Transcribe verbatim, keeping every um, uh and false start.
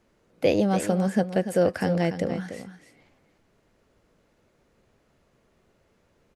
で、今そのふたつを考えてます。